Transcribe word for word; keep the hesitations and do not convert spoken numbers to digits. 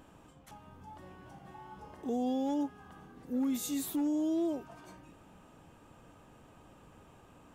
おー、おいしそう。